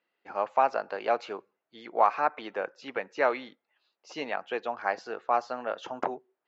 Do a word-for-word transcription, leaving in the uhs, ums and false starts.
和发展的要求与瓦哈比的基本教义信仰最终还是发生了冲突。